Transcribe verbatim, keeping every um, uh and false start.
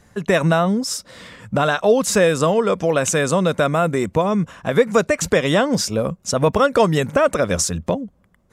alternance dans la haute saison, là, pour la saison notamment des pommes. Avec votre expérience, là, ça va prendre combien de temps à traverser le pont?